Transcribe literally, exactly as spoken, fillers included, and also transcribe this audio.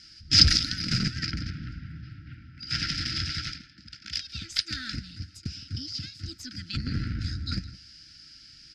Ich helfe dir zu gewinnen.